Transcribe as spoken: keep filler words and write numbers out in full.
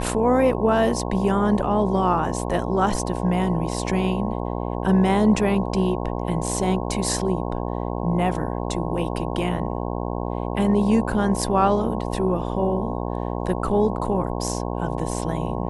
For it was beyond all laws that lust of man restrain. A man drank deep and sank to sleep, never to wake again. And the Yukon swallowed through a hole the cold corpse of the slain.